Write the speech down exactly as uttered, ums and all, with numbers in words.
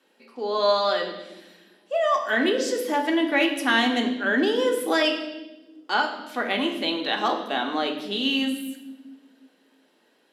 cool. And, you know, Ernie's just having a great time. And Ernie is, like, up for anything to help them. Like, he's